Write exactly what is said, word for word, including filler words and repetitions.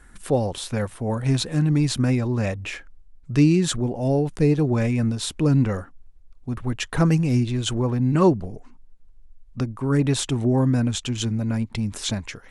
False, therefore, his enemies may allege. These will all fade away in the splendor with which coming ages will ennoble the greatest of war ministers in the nineteenth century.